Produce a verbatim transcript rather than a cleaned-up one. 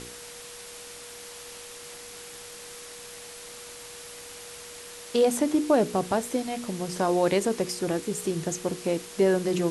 Y este tipo de papas tiene como sabores o texturas distintas porque de donde yo